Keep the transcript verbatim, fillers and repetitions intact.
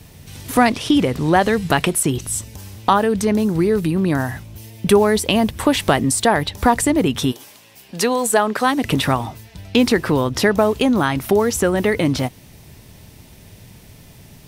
Front heated leather bucket seats. Auto-dimming rear view mirror. Doors and push-button start proximity key. Dual zone climate control. Intercooled turbo inline four-cylinder engine.